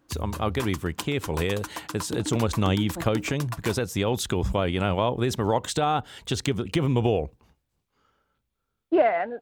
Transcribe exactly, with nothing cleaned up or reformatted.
I'm, I've got to be very careful here. It's it's almost naive coaching, because that's the old school way. You know, well, there's my rock star. Just give it, give him the ball. Yeah, and